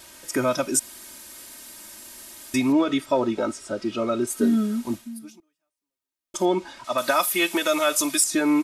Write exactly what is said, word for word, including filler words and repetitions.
jetzt gehört habe, ist sie nur die Frau die ganze Zeit, die Journalistin. Mhm. Und zwischendurch Ton, aber da fehlt mir dann halt so ein bisschen